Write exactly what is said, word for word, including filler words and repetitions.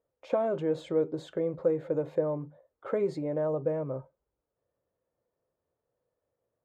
Childress wrote the screenplay for the film "Crazy in Alabama".